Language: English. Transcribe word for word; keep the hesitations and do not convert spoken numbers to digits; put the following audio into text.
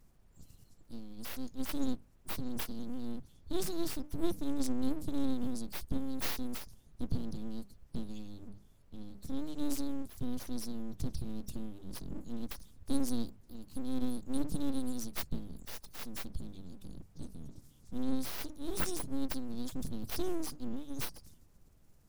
These are the three things maintainers experienced since the pandemic began. Communism, fascism, totalitarianism, and it's things that many Canadians experienced since the pandemic began. When you use these words in relation to vaccines and masks,